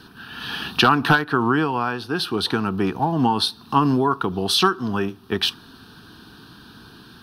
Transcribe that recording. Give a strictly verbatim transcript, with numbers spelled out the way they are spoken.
John Kiker realized this was going to be almost unworkable, certainly extreme.